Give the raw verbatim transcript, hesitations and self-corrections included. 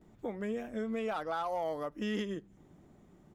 ผมไม่ไม่อยากลาออกอะพี่